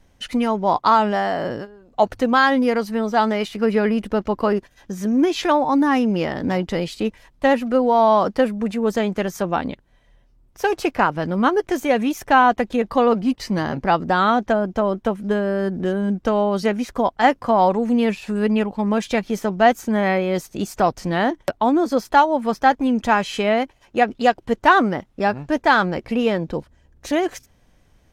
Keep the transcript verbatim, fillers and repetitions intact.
powierzchniowo, ale optymalnie rozwiązane, jeśli chodzi o liczbę pokoi, z myślą o najmie najczęściej, też było, też budziło zainteresowanie. Co ciekawe, no mamy te zjawiska takie ekologiczne, prawda? To, to, to, to zjawisko eko również w nieruchomościach jest obecne, jest istotne. Ono zostało w ostatnim czasie, jak, jak pytamy, jak pytamy klientów, czy